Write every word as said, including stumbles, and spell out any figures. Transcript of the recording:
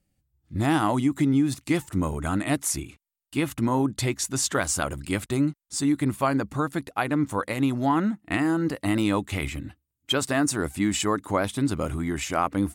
Now you can use gift mode on Etsy. Gift mode takes the stress out of gifting, so you can find the perfect item for anyone and any occasion. Just answer a few short questions about who you're shopping